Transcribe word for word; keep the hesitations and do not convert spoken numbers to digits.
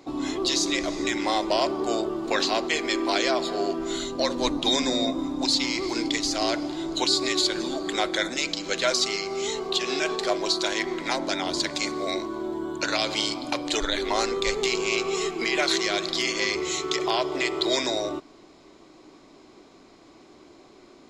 जिसने अपने माँ बाप को बुढ़ापे में पाया हो और वो दोनों उसे उनके साथ हुस्ने सलूक न करने की वजह से जन्नत का मुस्तहिक न बना सके हों। रावी अब्दुर रहमान कहते हैं, मेरा ख्याल ये है कि आपने दोनों